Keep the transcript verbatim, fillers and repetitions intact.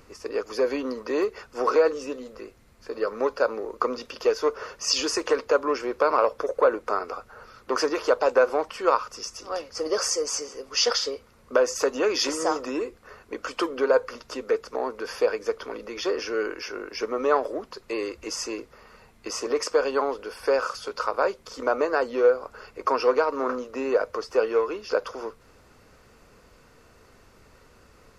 C'est-à-dire que vous avez une idée, vous réalisez l'idée. C'est-à-dire mot à mot. Comme dit Picasso, si je sais quel tableau je vais peindre, alors pourquoi le peindre? Donc ça veut dire qu'il n'y a pas d'aventure artistique. Oui, ça veut dire que c'est, c'est, vous cherchez. Bah, c'est-à-dire que j'ai c'est une ça. idée, mais plutôt que de l'appliquer bêtement, de faire exactement l'idée que j'ai, je, je, je me mets en route et, et, c'est, et c'est l'expérience de faire ce travail qui m'amène ailleurs. Et quand je regarde mon idée a posteriori, je la trouve